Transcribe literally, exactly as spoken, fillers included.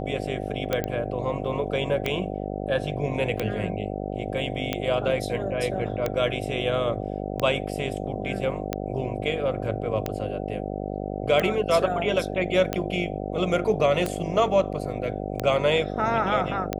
भी ऐसे फ्री बैठा है तो हम दोनों कहीं ना कहीं ऐसे घूमने निकल जाएंगे कि कहीं भी आधा एक अच्छा घंटा एक अच्छा घंटा गाड़ी से या बाइक से स्कूटी से हम घूम के और घर पे वापस आ जाते हैं। गाड़ी में ज्यादा अच्छा बढ़िया लगता अच्छा है कि यार, क्योंकि मतलब मेरे को गाने सुनना बहुत पसंद है, गाने हाँ हाँ मुझे हाँ